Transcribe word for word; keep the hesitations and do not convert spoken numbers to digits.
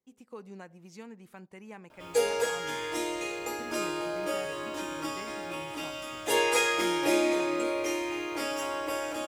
Politico di una divisione di fanteria meccanizzata.